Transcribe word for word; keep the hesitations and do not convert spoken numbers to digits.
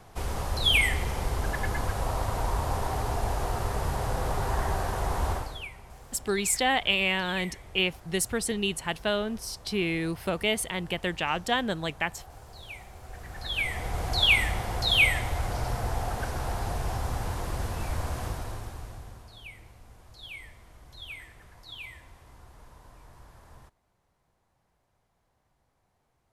Barista, and if this person needs headphones to focus and get their job done, then like that's